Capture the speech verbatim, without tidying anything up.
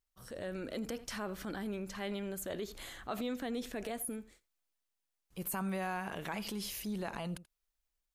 ähm, entdeckt habe von einigen Teilnehmern. Das werde ich auf jeden Fall nicht vergessen. Jetzt haben wir reichlich viele Eindrücke